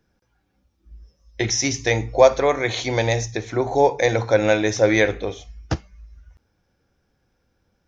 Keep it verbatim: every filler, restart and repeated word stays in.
Existen cuatro regímenes de flujo en los canales abiertos.